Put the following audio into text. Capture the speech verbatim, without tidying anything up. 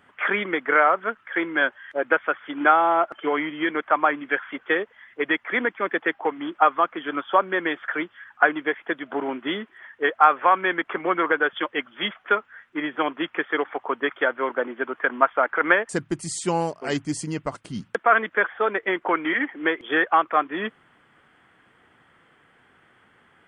crimes graves, crimes d'assassinat qui ont eu lieu notamment à l'université et des crimes qui ont été commis avant que je ne sois même inscrit à l'université du Burundi et avant même que mon organisation existe. Ils ont dit que c'est le Focodé qui avait organisé de tels massacres. Mais cette pétition a été signée par qui? Par une personne inconnue, mais j'ai entendu